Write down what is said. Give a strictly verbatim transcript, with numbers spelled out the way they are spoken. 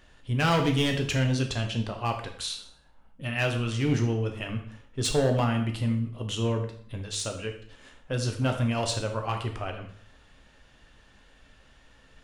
He now began to turn his attention to optics, and as was usual with him, his whole mind became absorbed in this subject, as if nothing else had ever occupied him.